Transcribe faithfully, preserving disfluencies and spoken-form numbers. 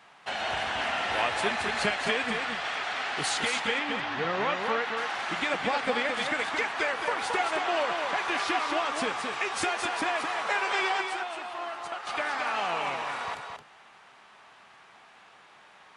Watson protected. Escaping. Gonna run for it. You get a block on the edge. He's gonna get there. First down and more. And Deshaun Watson inside the ten. Into the end zone for a touchdown.